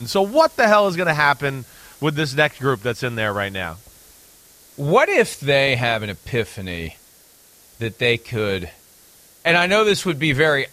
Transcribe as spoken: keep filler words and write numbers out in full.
So what the hell is going to happen with this next group that's in there right now? What if they have an epiphany that they could, and I know this would be very